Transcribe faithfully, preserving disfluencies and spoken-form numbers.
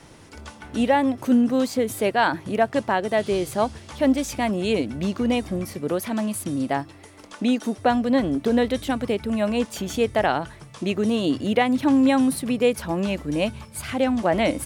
이란 군부 실세가 이라크 바그다드에서 현지 시간 이 일 미군의 공습으로 사망했습니다. 미 국방부는 도널드 트럼프 대통령의 지시에 따라 미군이 이란 혁명 수비대 정예군의 사령관을